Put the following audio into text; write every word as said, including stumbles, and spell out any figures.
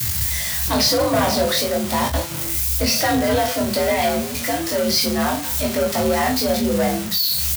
Al seu marge occidental és també la frontera ètnica tradicional entre italians i eslovens.